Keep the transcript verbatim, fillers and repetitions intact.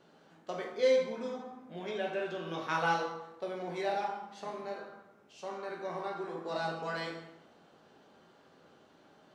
তবে এইগুলো মহিলাদের জন্য হালাল। তবে মহিলারা স্বর্ণের স্বর্ণের গহনাগুলো পরার পরে